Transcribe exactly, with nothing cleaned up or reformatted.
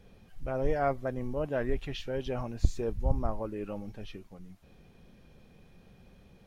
برای اولین بار در یک کشور جهان سوم مقاله‌ای را منتشر کنیم.